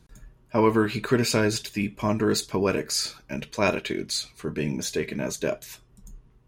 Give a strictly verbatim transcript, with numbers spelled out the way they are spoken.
However, he criticized the ponderous poetics and platitudes for being mistaken as depth.